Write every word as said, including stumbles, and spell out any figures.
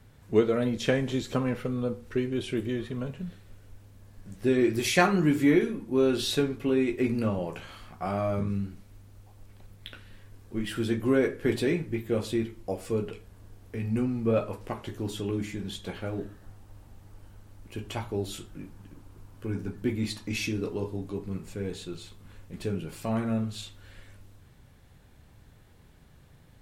Were there any changes coming from the previous reviews you mentioned? The the Shan review was simply ignored, um, which was a great pity because it offered a number of practical solutions to help to tackle probably the biggest issue that local government faces in terms of finance.